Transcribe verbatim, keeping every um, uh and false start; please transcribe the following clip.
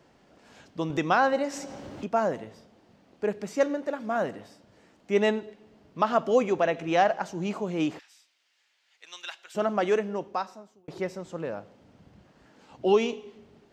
donde madres y padres, pero especialmente las madres, tienen más apoyo para criar a sus hijos e hijas, en donde las personas mayores no pasan su vejez en soledad. Hoy